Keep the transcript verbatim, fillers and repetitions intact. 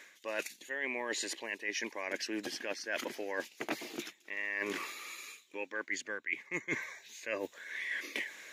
But Ferry Morris's Plantation Products, we've discussed that before. And, well, burpee's burpee. So,